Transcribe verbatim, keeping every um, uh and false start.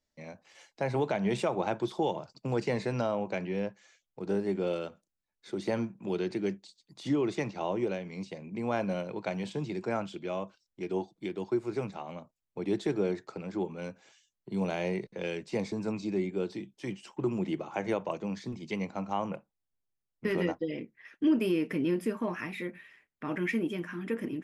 但是我感觉效果还不错。通过健身呢，我感觉我的这个，首先我的这个肌肌肉的线条越来越明显，另外呢，我感觉身体的各项指标也都也都恢复正常了。我觉得这个可能是我们用来呃健身增肌的一个最最初的目的吧，还是要保证身体健健康康的。你对说呢？对对，目的肯定最后还是保证身体健康，这肯定